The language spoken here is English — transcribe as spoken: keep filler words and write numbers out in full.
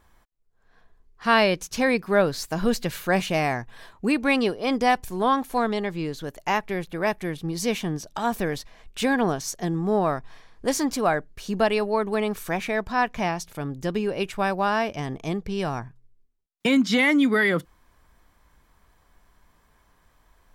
Hi, it's Terry Gross, the host of Fresh Air. We bring you in-depth, long-form interviews with actors, directors, musicians, authors, journalists, and more. Listen to our Peabody Award-winning Fresh Air podcast from W H Y Y and N P R. In January of